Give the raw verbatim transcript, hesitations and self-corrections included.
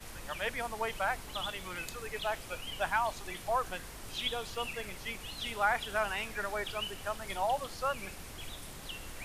Or maybe on the way back from the honeymoon, or until they get back to the, the house or the apartment, she does something and she, she lashes out in anger in a way of something coming, and all of a sudden,